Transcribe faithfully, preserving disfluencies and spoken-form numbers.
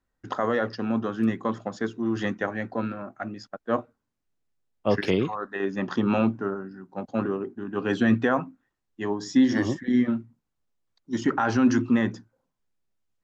je travaille actuellement dans une école française où j'interviens comme euh, administrateur. OK. Je gère des imprimantes, euh, je contrôle le, le, le réseau interne et aussi je Mhm. suis, je suis agent du C N E D.